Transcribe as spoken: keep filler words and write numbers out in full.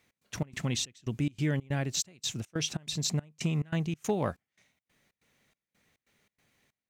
twenty twenty-six, it'll be here in the United States for the first time since nineteen ninety-four.